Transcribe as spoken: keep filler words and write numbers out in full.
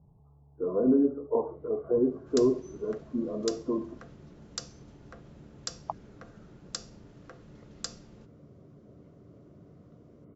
The release of her face showed that she understood.